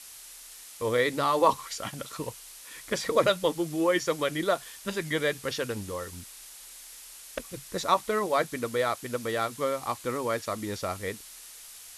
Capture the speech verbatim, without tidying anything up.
Okay, naawa ko sa anak ko. Kasi walang mabubuhay sa Manila. Tapos nag-rent pa siya ng dorm. Tapos after a while, pinabaya, pinabayaan ko. After a while, sabi niya sa akin,